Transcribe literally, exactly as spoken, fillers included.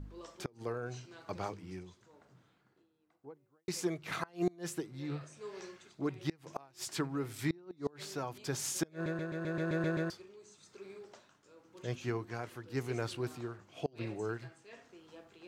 to learn about you. What grace and kindness that you would give us to reveal yourself to sinners. Thank you, O God, for giving us with your holy word.